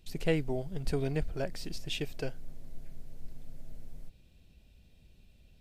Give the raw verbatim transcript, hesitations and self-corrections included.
the cable until the nipple exits the shifter.